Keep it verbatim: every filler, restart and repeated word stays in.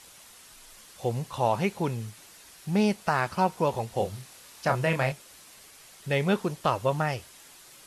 ผมขอให้คุณเมตตาครอบครัวของผมจำได้ไหมในเมื่อคุณตอบว่าไม่